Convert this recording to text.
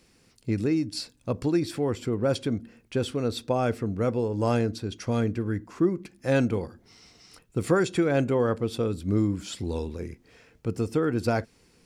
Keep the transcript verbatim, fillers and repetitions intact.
He leads a police force to arrest him just when a spy from Rebel Alliance is trying to recruit Andor. The first two Andor episodes move slowly, but the third is act.